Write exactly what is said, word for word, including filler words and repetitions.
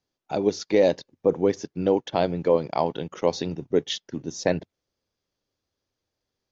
I was scared, but wasted no time in going out and crossing the bridge to the center.